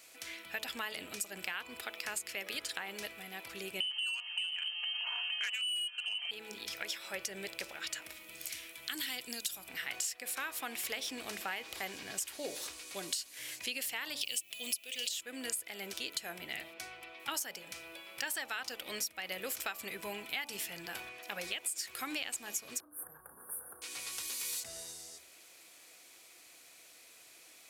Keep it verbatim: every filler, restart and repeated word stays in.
Hört doch mal in unseren Garten-Podcast Querbeet rein mit meiner Kollegin, die ich euch heute mitgebracht habe. Anhaltende Trockenheit. Gefahr von Flächen- und Waldbränden ist hoch. Und wie gefährlich ist Brunsbüttels schwimmendes L N G-Terminal? Außerdem, das erwartet uns bei der Luftwaffenübung Air Defender. Aber jetzt kommen wir erstmal zu uns.